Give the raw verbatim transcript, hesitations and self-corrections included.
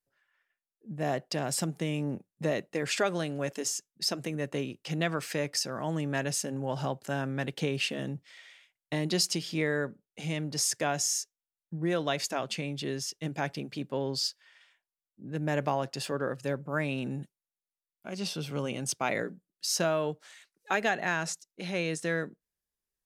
that uh, something that they're struggling with is something that they can never fix, or only medicine will help them, medication. And just to hear him discuss real lifestyle changes impacting people's, the metabolic disorder of their brain, I just was really inspired. So I got asked, hey, is there